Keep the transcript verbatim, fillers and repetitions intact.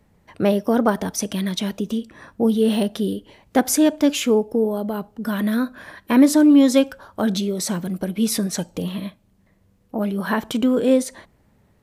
मैं एक और बात आपसे कहना चाहती थी, वो ये है कि तब से अब तक शो को अब आप गाना अमेज़ॉन म्यूज़िक और जियो सावन पर भी सुन सकते हैं। All you have to do is